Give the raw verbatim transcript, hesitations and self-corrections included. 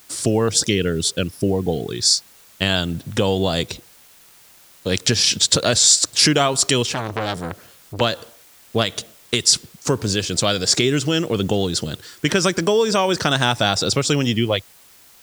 four skaters and four goalies and go like, like just a shootout, skill shot, whatever. But like it's for position. So either the skaters win or the goalies win, because like the goalies always kind of half-assed, especially when you do like